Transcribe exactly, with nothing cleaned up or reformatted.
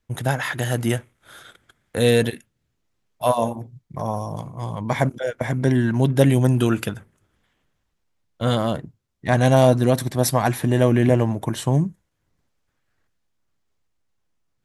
ممكن على حاجة هادية. اه. اه. اه. آه، بحب بحب المود ده اليومين دول كده. اه. آه. يعني انا دلوقتي كنت بسمع الف ليلة وليلة لأم كلثوم.